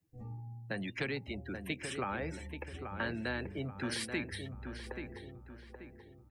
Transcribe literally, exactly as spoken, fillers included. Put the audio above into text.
then you cut it into thick slices, and then into sticks.